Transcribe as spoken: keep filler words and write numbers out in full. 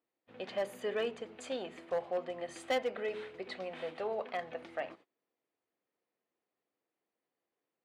It has serrated teeth for holding a steady grip between the door and the frame.